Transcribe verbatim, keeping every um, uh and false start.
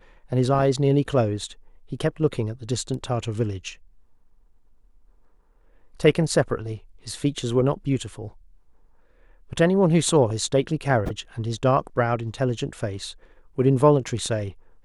and his eyes nearly closed, he kept looking at the distant Tartar village. Taken separately, his features were not beautiful, but anyone who saw his stately carriage and his dark-browed, intelligent face would involuntarily say,